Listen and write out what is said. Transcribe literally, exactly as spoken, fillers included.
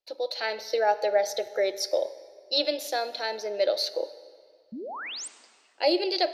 multiple times throughout the rest of grade school, even sometimes in middle school. I even did a